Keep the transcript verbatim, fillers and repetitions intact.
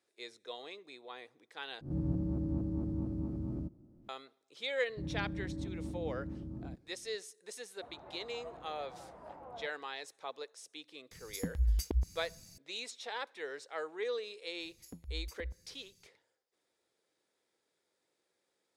is going. We want, we kind of um, here in chapters two to four. Uh, this is this is the beginning of Jeremiah's public speaking career, but these chapters are really a a critique